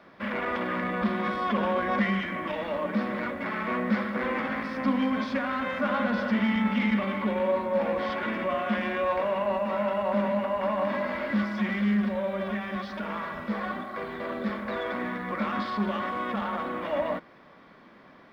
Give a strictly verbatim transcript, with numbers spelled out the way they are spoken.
Прошла.